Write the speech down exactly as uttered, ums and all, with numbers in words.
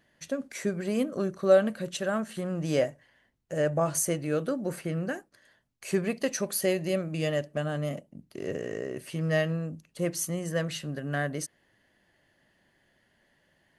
Kubrick'in uykularını kaçıran film diye e, bahsediyordu bu filmden. Kubrick de çok sevdiğim bir yönetmen. Hani e, filmlerinin hepsini izlemişimdir neredeyse.